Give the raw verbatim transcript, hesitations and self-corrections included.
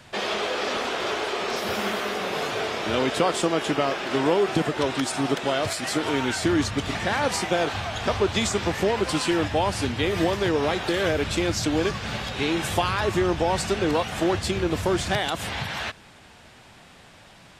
You know, we talk so much about the road difficulties through the playoffs and certainly in this series, but the Cavs have had a couple of decent performances here in Boston. Game one, they were right there, had a chance to win it. Game five here in Boston, they were up fourteen in the first half.